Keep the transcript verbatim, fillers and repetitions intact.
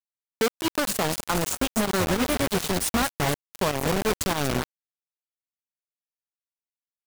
fifty percent on the Sleep Number limited edition smart bed for a limited time.